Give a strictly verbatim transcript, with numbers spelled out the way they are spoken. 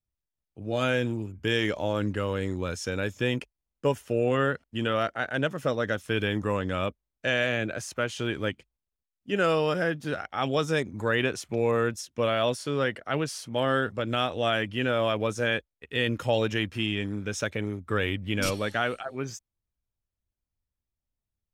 one big ongoing lesson. I think before, you know, I, I never felt like I fit in growing up, and especially like, you know, I, just, I wasn't great at sports, but I also like, I was smart, but not like, you know, I wasn't in college A P in the second grade, you know, like I, I was